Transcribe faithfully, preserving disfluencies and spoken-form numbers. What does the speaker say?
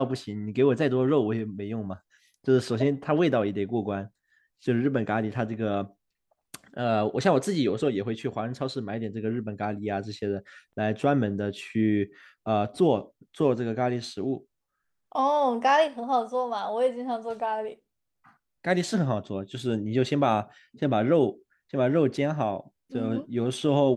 不行，你给我再多肉我也没用嘛。就是首先它味道也得过关，就是日本咖喱它这个呃，我像我自己有时候也会去华人超市买点这个日本咖喱啊这些的，来专门的去呃做做这个咖喱食物。哦，咖喱很好做嘛，我也经常做咖喱。咖喱是很好做，就是你就先把先把肉先把肉煎好，就有的时候